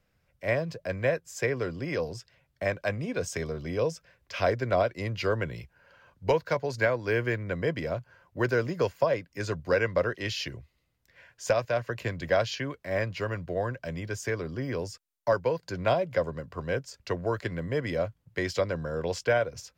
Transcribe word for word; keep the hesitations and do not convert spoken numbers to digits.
and Annette Saylor-Leals and Anita Saylor-Leals tied the knot in Germany. Both couples now live in Namibia, where their legal fight is a bread-and-butter issue. South African Digashu and German-born Anita Saylor-Leals are both denied government permits to work in Namibia based on their marital status.